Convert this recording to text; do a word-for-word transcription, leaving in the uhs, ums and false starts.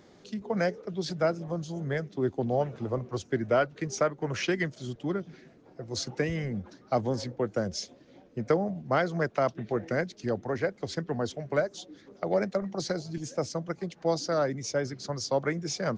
que conecta duas cidades, levando desenvolvimento econômico, levando prosperidade, porque a gente sabe que quando chega a infraestrutura, você tem avanços importantes. Então, mais uma etapa importante, que é o projeto, que é sempre o mais complexo, agora entrar no processo de licitação para que a gente possa iniciar a execução dessa obra ainda esse ano.